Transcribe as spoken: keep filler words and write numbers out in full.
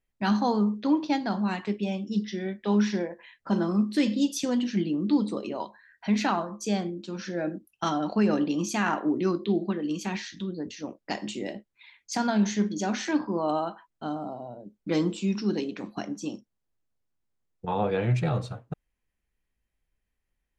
然后冬天的话，这边一直都是可能最低气温就是零度左右，很少见就是呃会有零下五六度或者零下十度的这种感觉，相当于是比较适合呃人居住的一种环境。哦，原来是这样子啊。